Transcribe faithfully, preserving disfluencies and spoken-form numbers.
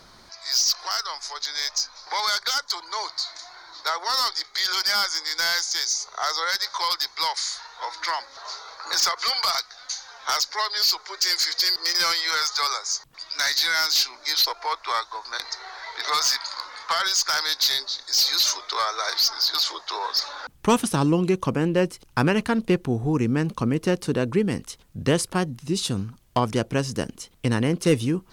It's quite unfortunate, but we are glad to note that one of the billionaires in the United States has already called the bluff of Trump. Mister Bloomberg has promised to put in fifteen million U S dollars. Nigerians should give support to our government because the Paris climate change is useful to our lives, it's useful to us. Professor Alonge commended American people who remain committed to the agreement despite the decision of their president. In an interview